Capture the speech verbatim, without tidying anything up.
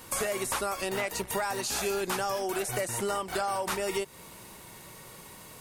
Tell you something that you probably should know. This that Slumdog Million.